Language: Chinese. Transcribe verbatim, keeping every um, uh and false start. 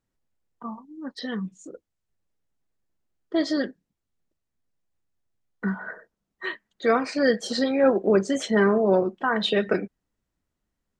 哦，这样子。但是主要是其实因为我之前我大学本